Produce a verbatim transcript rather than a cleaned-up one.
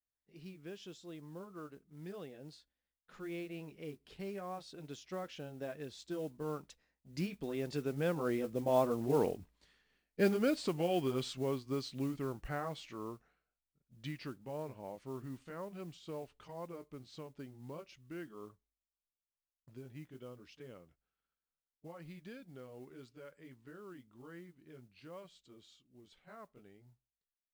he viciously murdered millions, creating a chaos and destruction that is still burnt deeply into the memory of the modern world. In the midst of all this was this Lutheran pastor, Dietrich Bonhoeffer, who found himself caught up in something much bigger than he could understand. What he did know is that a very grave injustice was happening,